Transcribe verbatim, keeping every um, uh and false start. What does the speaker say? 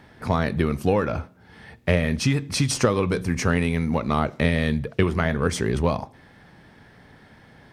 client do in Florida. And she she struggled a bit through training and whatnot, and it was my anniversary as well.